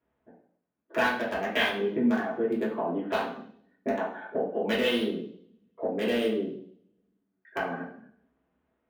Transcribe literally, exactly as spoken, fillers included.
สร้างสถานการณ์นี้ขึ้นมาเพื่อที่จะขอรีฟันด์นะครับผมผมไม่ได้ผมไม่ได้อ่า